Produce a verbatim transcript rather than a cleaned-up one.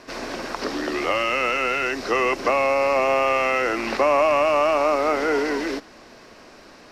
We'll anchor by and by.